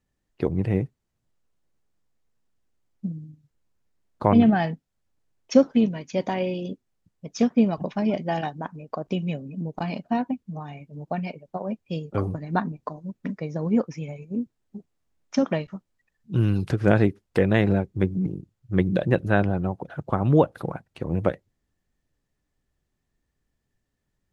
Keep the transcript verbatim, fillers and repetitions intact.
kiểu như thế. Ừ. Thế Còn nhưng mà trước khi mà chia tay, trước khi mà cậu phát hiện ra là bạn ấy có tìm hiểu những mối quan hệ khác ấy, ngoài cái mối quan hệ của cậu ấy, thì cậu ừ, có thấy bạn ấy có những cái dấu hiệu gì đấy trước đấy không? ừ, thực ra thì cái này là mình mình đã nhận ra là nó cũng đã quá muộn các bạn, kiểu như vậy.